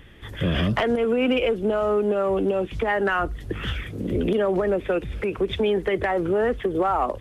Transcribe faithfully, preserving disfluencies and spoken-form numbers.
Uh-huh. And there really is no no no standout, you know, winner, so to speak, which means they're diverse as well.